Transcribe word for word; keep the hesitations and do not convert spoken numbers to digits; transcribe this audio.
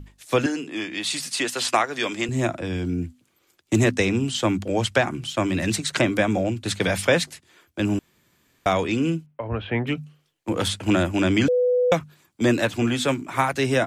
Forleden, øh, sidste tirsdag, snakkede vi om hende her, øh, hende her dame, som bruger sperm som en ansigtscreme hver morgen. Det skal være friskt, men hun er jo ingen... Og hun er single. Hun er, hun er, hun er mild, men at hun ligesom har det her